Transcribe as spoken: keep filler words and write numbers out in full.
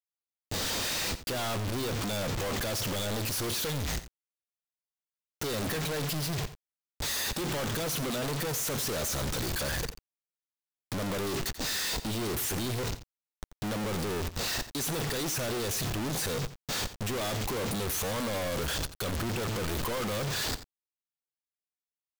کیا آپ بھی اپنا پوڈ کاسٹ بنانے کی سوچ رہے ہیں؟ تو اینکر ٹرائی کیجیے۔ یہ پوڈ کاسٹ بنانے کا سب سے آسان طریقہ ہے۔ نمبر ایک، یہ فری ہے۔ نمبر دو، اس میں کئی سارے ایسے ٹولس ہیں جو آپ کو اپنے فون اور کمپیوٹر پر ریکارڈ اور